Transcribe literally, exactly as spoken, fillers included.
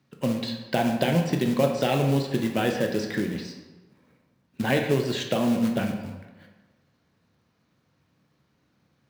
Und dann dankt sie dem Gott Salomos für die Weisheit des Königs. Neidloses Staunen und Danken.